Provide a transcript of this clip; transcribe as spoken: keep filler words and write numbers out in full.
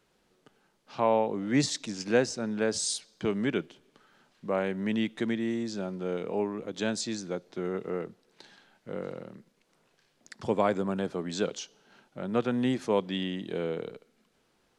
how risk is less and less permitted by many committees and uh, all agencies that uh, uh, uh, provide the money for research. Uh, not only for the uh,